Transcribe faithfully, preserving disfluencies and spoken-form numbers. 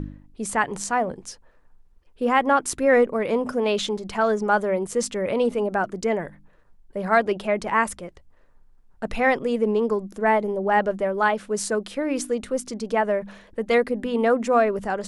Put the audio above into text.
He sat in silence. He had not spirit or inclination to tell his mother and sister anything about the dinner. They hardly cared to ask it. Apparently, the mingled thread in the web of their life was so curiously twisted together that there could be no joy without a